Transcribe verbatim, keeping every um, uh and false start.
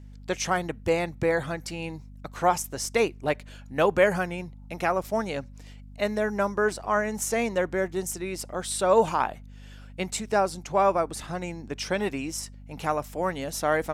they're trying to ban bear hunting across the state, like no bear hunting in California. And their numbers are insane. Their bear densities are so high. In two thousand twelve, I was hunting the Trinities in California. Sorry if I'm